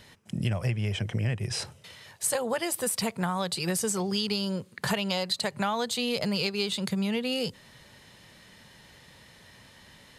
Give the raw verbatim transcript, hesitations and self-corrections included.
you know, aviation communities. So what is this technology? This is a leading, cutting-edge technology in the aviation community.